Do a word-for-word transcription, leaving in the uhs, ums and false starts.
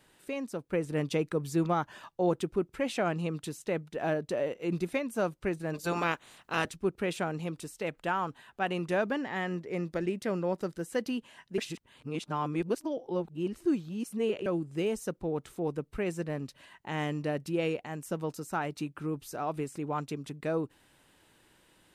defense of President Jacob Zuma, or to put pressure on him to step uh, to, in defense of President Zuma uh, to put pressure on him to step down. But in Durban and in Ballito, north of the city, the their support for the president, and uh, D A and civil society groups obviously want him to go.